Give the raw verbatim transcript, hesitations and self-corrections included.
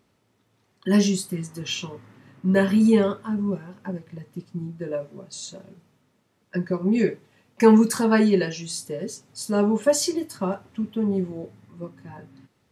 La justesse de chant n'a rien à voir avec la technique de la voix seule. Encore mieux, quand vous travaillez la justesse, cela vous facilitera tout au niveau vocal.